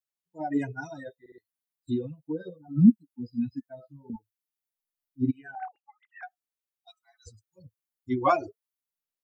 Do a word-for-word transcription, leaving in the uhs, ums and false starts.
no haría nada, ya que si yo no puedo realmente, pues en ese caso iría a traer a su esposa. Igual,